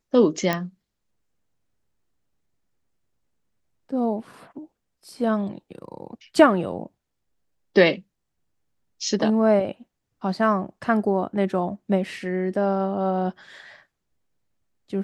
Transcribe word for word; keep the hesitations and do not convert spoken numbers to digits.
豆浆、豆腐、酱油、酱油，对，是的，因为好像看过那种美食的，就